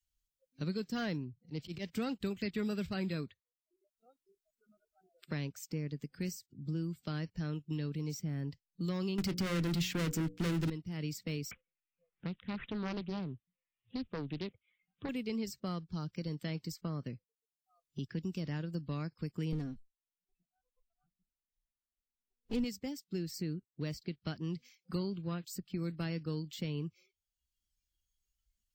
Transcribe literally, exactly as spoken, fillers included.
Have a good time, and if you get drunk, don't let your mother find out. Frank stared at the crisp, blue five-pound note in his hand, longing to tear it into shreds and fling them in Paddy's face. But cost him one again. He folded it, put it in his fob pocket, and thanked his father. He couldn't get out of the bar quickly enough. In his best blue suit, waistcoat buttoned, gold watch secured by a gold chain,